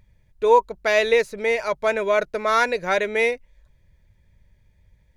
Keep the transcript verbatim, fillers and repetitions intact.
टोक पैलेसमे अपन वर्तमान घरमे